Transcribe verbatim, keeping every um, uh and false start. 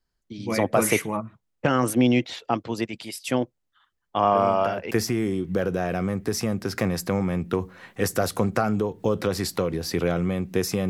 Ils ont Ouais, pas le passé choix. quinze minutes a me poser des questions. Uh, Preguntarte si verdaderamente sientes que en este momento estás contando otras historias, si realmente sientes